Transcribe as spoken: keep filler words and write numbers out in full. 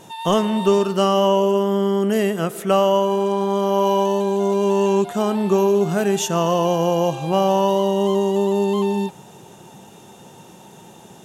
آن دردان افلاک، آن گوهر شاهوار،